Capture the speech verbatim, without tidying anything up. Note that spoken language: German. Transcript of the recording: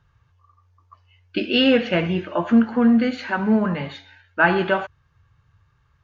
Die Ehe verlief offenkundig harmonisch, war jedoch